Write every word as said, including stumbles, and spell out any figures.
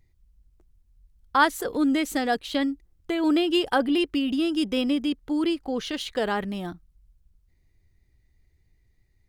अस उं'दे संरक्षण ते उ'नें गी अगली पीढ़ियें गी देने दी पूरी कोशश करा 'रने आं।